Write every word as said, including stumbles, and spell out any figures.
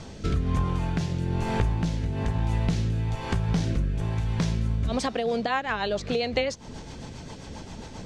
Vamos a preguntar a los clientes